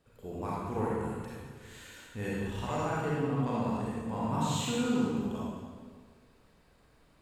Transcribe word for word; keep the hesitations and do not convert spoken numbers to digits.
こう真っ黒になって、えー、腹だけの仲間で、まあ、マッシュルームとか